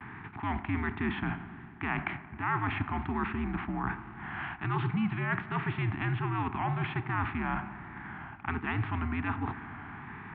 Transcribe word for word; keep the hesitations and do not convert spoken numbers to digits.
Kom, Kim ertussen. Kijk, daar was je kantoorvrienden voor. En als het niet werkt, dan verzint Enzo wel wat anders, zei Kavia. Aan het eind van de middag begon...